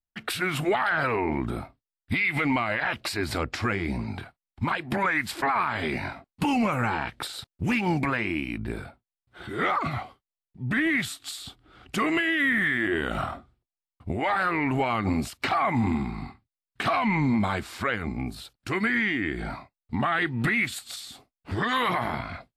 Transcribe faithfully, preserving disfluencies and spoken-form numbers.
Axe is wild. Even my axes are trained. My blades fly. Boomer axe, wing blade. Beasts, to me! Wild ones, come! Come, my friends, to me! My beasts!